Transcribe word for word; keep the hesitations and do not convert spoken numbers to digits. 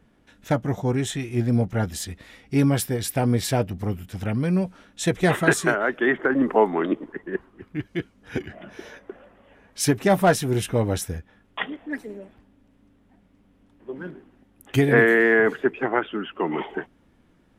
θα προχωρήσει η δημοπράτηση. Είμαστε στα μισά του πρώτου τετραμένου. Σε ποια φάση... Και είστε ανυπόμονοι. Σε ποια φάση βρισκόμαστε? Ε, σε ποια φάση βρισκόμαστε?